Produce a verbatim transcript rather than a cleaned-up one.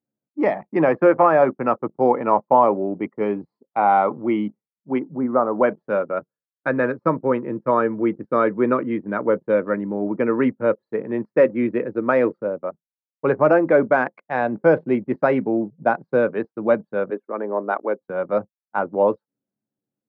Yeah, you know, so if I open up a port in our firewall because uh, we we we run a web server, and then at some point in time we decide we're not using that web server anymore, we're going to repurpose it and instead use it as a mail server. Well, if I don't go back and firstly disable that service, the web service running on that web server, as was,